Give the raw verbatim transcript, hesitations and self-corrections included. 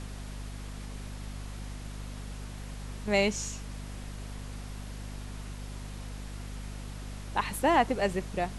ماشي. احسها هتبقى زفرة.